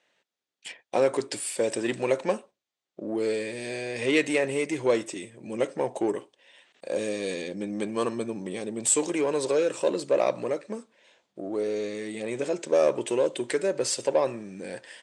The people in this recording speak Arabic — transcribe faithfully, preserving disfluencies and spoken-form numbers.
أنا كنت في تدريب ملاكمة، وهي دي يعني هي دي هوايتي ملاكمة وكورة. آه، من من من من- يعني من صغري وأنا صغير خالص بلعب ملاكمة. ويعني دخلت بقى بطولات وكده، بس طبعا